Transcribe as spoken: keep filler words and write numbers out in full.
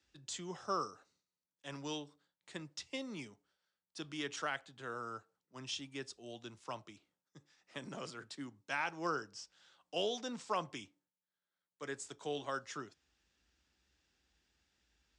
to her and will continue to be attracted to her when she gets old and frumpy. And those are two bad words, old and frumpy, but it's the cold hard truth.